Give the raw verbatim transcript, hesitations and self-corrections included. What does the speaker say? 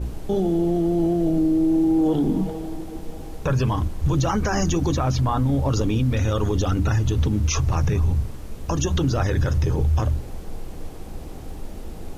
तर्जुमा, वो जानता है जो कुछ आसमानों और जमीन में है, और वो जानता है जो तुम छुपाते हो और जो तुम जाहिर करते हो, और